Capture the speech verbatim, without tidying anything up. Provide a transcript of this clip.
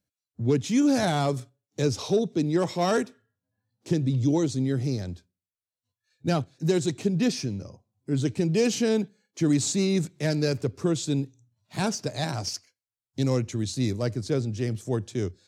What you have as hope in your heart can be yours in your hand. Now, there's a condition, though. There's a condition to receive, and that the person has to ask in order to receive. Like it says in James four two,